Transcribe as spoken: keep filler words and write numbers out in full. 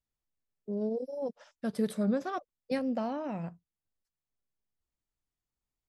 오, 야, 되게 젊은 사람 많이 한다.